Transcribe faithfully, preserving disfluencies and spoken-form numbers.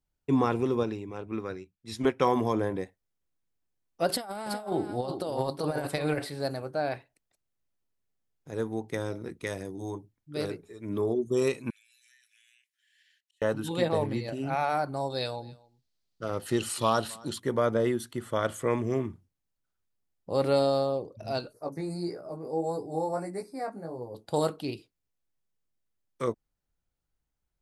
ये मार्वल वाली मार्वल वाली जिसमें टॉम हॉलैंड है। अच्छा हाँ हाँ, वो वो तो वो तो मेरा फेवरेट सीजन है पता है। अरे वो क्या क्या है वो? वेरी। नो वे, शायद नो वे उसकी होम पहली थी। हाँ हाँ नो वे होम। अ, फिर फार, उसके बाद आई उसकी फार फ्रॉम होम। और अ, अभी अब वो वो वाली देखी है आपने वो थोर की।